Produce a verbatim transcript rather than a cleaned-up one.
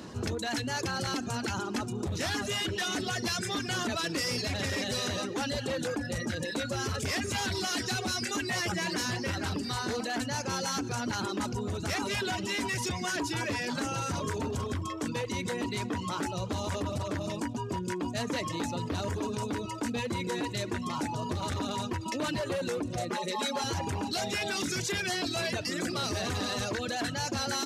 Udana kala kala mabu. Jezi dola jamuna bane lego. Wane lelo lelo liba. Jezi dola jamuna jala lama. Udana kala kala mabu. Jezi loji ni suwa chirelo. Mbedige de bumalobo. Eze ni sonjao. Mbedige de bumalobo. Wane lelo lelo liba. Loji lo suchirelo ima. Udana kala